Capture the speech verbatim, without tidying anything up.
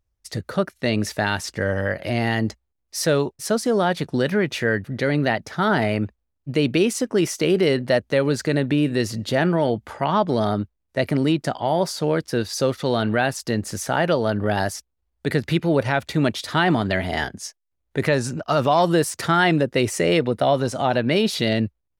to cook things faster. And so sociologic literature during that time, they basically stated that there was going to be this general problem that can lead to all sorts of social unrest and societal unrest because people would have too much time on their hands. Because of all this time that they save with all this automation,